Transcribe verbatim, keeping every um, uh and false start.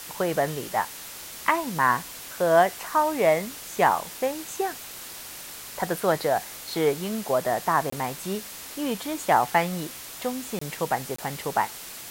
绘本里的艾玛和超人小飞象，它的作者是英国的大卫麦基，预知晓翻译，中信出版集团出版。